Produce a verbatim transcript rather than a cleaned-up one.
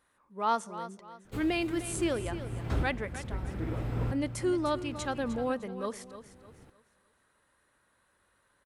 Rosalind remained with Celia, Frederick's daughter, and the two loved each other more than most